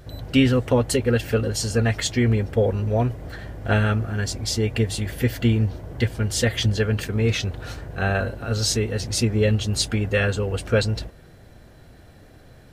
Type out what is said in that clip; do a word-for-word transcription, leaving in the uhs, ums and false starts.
Diesel particulate filter, this is an extremely important one, um, and as you can see it gives you fifteen different sections of information. Uh, as I say, as you can see, the engine speed there is always present.